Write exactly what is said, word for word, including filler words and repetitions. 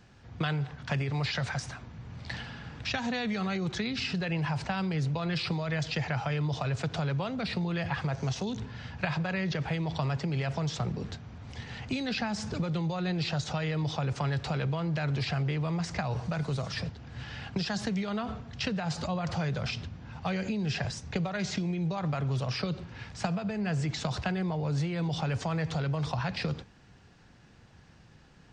من قدیر مشرف هستم. شهر ویانای اتریش در این هفته میزبان شماری از چهره‌های مخالف طالبان به شمول احمد مسعود، رهبر جبهه مقاومت ملی افغانستان بود. این نشست به دنبال نشست‌های مخالفان طالبان در دوشنبه و مسکو برگزار شد. نشست ویانا چه دستاوردهایی داشت؟ آیا این نشست که برای سیومین بار برگزار شد سبب نزدیک ساختن موازی مخالفان طالبان خواهد شد؟